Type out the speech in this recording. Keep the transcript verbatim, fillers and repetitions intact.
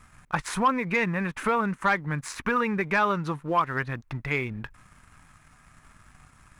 I swung again, and it fell in fragments, spilling the gallons of water it had contained.